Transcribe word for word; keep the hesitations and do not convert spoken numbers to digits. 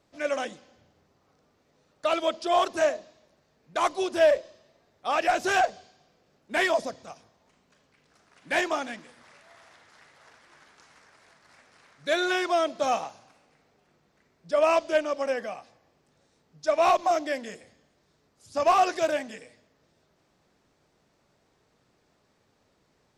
ने लड़ाई। कल वो चोर थे, डाकू थे, आज ऐसे नहीं हो सकता, नहीं मानेंगे, दिल नहीं मानता, जवाब देना पड़ेगा, जवाब मांगेंगे, सवाल करेंगे।